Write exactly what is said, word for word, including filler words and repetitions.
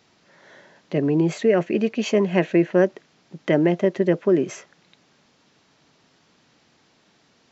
The Ministry of Education have referred the matter to the police